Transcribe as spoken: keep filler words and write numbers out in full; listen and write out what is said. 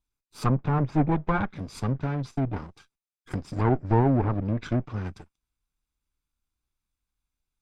Sometimes they get back, and sometimes they don't. And though, though you have a new tree planted.